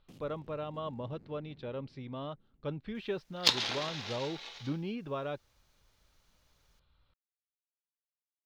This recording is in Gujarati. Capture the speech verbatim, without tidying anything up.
પરંપરામાં મહત્ત્વની ચરમસીમા કન્ફ્યુશિયસના વિદ્વાન ઝૌ ડુની દ્વારા